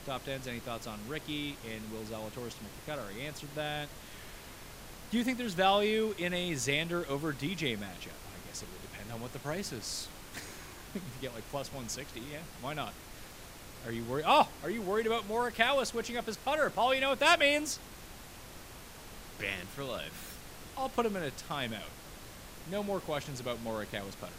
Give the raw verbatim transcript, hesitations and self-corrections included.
Top tens, any thoughts on Ricky and will Zalatoris to make the cut? I already answered that. Do you think there's value in a Xander over D J matchup? I guess it would depend on what the price is. If you get like plus one sixty, yeah, why not? Are you worried? Oh, are you worried about Morikawa switching up his putter? Paul, you know what that means? Banned for life. I'll put him in a timeout. No more questions about Morikawa's putter.